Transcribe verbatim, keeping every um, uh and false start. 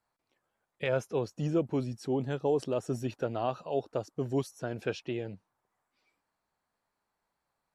Erst aus dieser Position heraus lasse sich danach auch das Bewusstsein verstehen.